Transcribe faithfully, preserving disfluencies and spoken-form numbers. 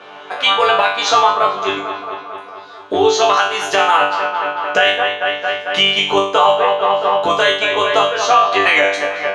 কি বলে বাকি সব আমরা বুঝে নিব, ও সব হাদিস জানা আছে, তাই কি কি করতে হবে, কোথায় কি করতে হবে সব জেনে গেছে।